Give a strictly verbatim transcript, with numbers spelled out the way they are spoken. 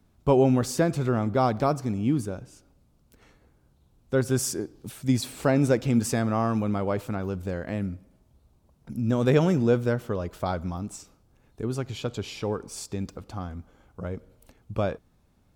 But when we're centered around God, God's going to use us. There's this these friends that came to Salmon Arm when my wife and I lived there, and no, they only lived there for like five months. It was like a, such a short stint of time, right? But